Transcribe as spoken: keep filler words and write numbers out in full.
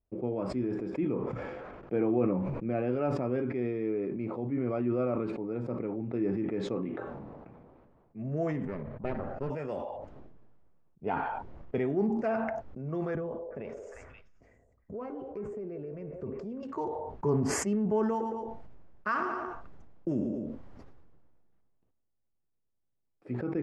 un juego así, de este estilo. Pero bueno, me alegra saber que mi hobby me va a ayudar a responder a esta pregunta y decir que es Sonic. Muy bien. Bueno, dos de dos. Ya. Pregunta número tres. ¿Cuál es el elemento químico con símbolo A U? Fíjate